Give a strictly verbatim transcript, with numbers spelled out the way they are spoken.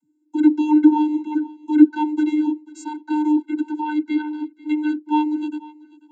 ഒരു ബോണ്ട് വാങ്ങുമ്പോൾ ഒരു കമ്പനിയോ സർക്കാരോ എടുത്ത വായ്പയാണ് നിങ്ങൾ വാങ്ങുന്നത്.